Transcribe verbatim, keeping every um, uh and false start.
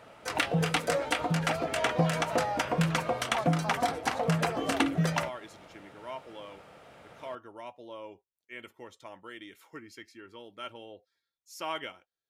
Garoppolo, and of course Tom Brady at forty-six years old. That whole saga